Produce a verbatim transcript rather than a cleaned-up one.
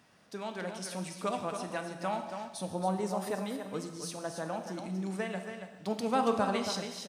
de la question du corps ces derniers temps, son roman Les Enfermés aux éditions La Talente et une nouvelle dont on va reparler